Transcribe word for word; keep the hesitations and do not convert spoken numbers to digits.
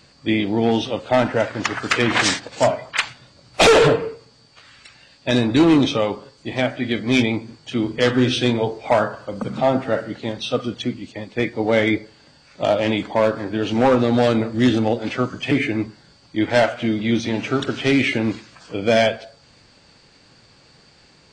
the rules of contract interpretation apply. And in doing so, you have to give meaning to every single part of the contract. You can't substitute, you can't take away uh, any part. If there's more than one reasonable interpretation, you have to use the interpretation that